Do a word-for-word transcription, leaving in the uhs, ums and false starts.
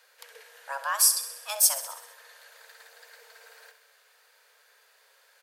Robust and simple.